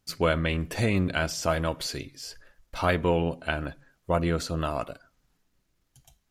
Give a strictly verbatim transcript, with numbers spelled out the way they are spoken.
were maintained as synopses, Pibal and Radiosonde.